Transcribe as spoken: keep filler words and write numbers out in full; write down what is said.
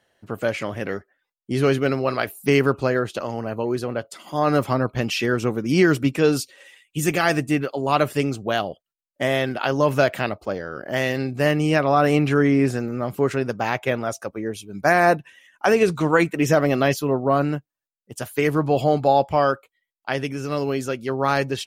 professional hitter. He's always been one of my favorite players to own. I've always owned a ton of Hunter Pence shares over the years because he's a guy that did a lot of things well. And I love that kind of player. And then he had a lot of injuries, and unfortunately the back end last couple of years has been bad. I think it's great that he's having a nice little run. It's a favorable home ballpark. I think there's another way he's like, you ride the